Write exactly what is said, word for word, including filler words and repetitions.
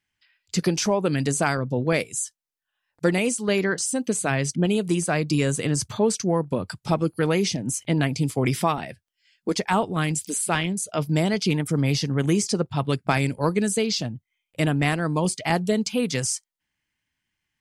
to control them in desirable ways. Bernays later synthesized many of these ideas in his post-war book, Public Relations, in nineteen forty-five, which outlines the science of managing information released to the public by an organization in a manner most advantageous